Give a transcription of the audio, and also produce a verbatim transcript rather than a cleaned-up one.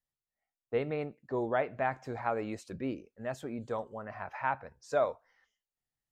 they may go right back to how they used to be. And that's what you don't want to have happen. So